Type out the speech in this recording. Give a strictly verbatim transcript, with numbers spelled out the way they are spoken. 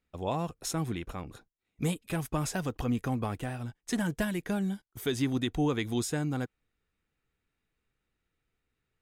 avoir sans vous les prendre. Mais quand vous pensez à votre premier compte bancaire, tu sais, dans le temps à l'école, là, vous faisiez vos dépôts avec vos scènes dans la...